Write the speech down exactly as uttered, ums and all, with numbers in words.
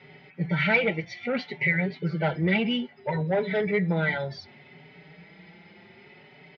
that the height of its first appearance was about ninety or one hundred miles.